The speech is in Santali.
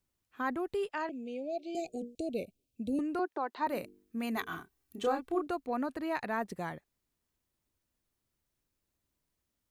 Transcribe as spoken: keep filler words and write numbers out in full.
ᱦᱟᱰᱳᱴᱤ ᱟᱨ ᱢᱮᱣᱟᱨ ᱨᱮᱭᱟᱜ ᱩᱛᱛᱚᱨ ᱨᱮ ᱫᱷᱩᱱᱫᱚᱨ ᱴᱚᱴᱷᱟ ᱨᱮ ᱢᱮᱱᱟᱜᱼᱟ ᱾ ᱡᱚᱭᱯᱩᱨ ᱫᱚ ᱯᱚᱱᱚᱛ ᱨᱮᱭᱟᱜ ᱨᱟᱡᱽᱜᱟᱲ ᱾